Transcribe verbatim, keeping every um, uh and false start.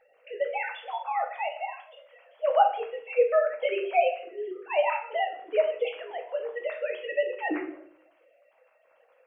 to the National Archive. So what piece of paper did he take? I asked him the other day, like, what is the Declaration of Independence?